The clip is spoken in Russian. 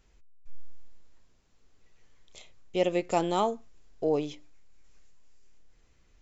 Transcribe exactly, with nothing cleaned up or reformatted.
первый канал ой